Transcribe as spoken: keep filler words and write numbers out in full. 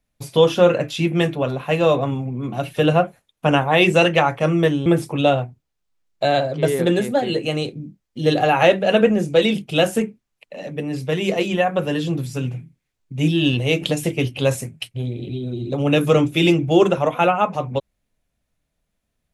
خمستاشر اتشيفمنت ولا حاجه وابقى م- مقفلها. فانا عايز ارجع اكمل الجيمز كلها. آه بس اوكي اوكي بالنسبه ل... اوكي. يعني للالعاب، انا بالنسبه لي الكلاسيك، آه، بالنسبه لي اي لعبه ذا ليجند اوف زيلدا، دي اللي هي كلاسيك الكلاسيك. whenever I'm feeling bored هروح العب هتبسط.